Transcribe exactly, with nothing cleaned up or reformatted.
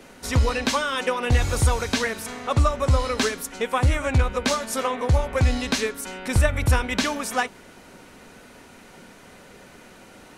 You wouldn't find on an episode of Grips. I blow below the ribs if I hear another word, so don't go opening your jips, cause every time you do it's like